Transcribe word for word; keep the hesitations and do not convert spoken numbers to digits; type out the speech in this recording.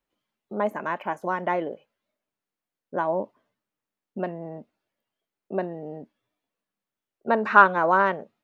ไม่สามารถ trust ว่านได้เลยแล้วมันมันมันพังอ่ะว่าน